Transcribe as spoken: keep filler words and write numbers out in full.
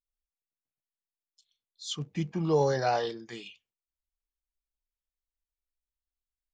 Su título era el de